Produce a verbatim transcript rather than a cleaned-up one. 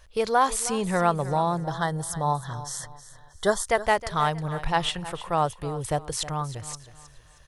He had last seen her on the lawn behind the small house, just at that time when her passion for Crosby was at the strongest.